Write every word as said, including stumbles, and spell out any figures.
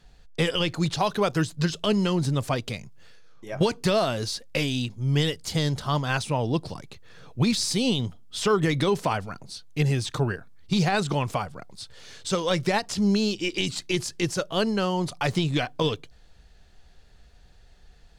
It, like we talk about, there's there's unknowns in the fight game. Yeah. What does a minute ten Tom Aspinall look like? We've seen Sergey go five rounds in his career. He has gone five rounds. So like that to me, it, it's it's it's unknowns. I think you got oh, look.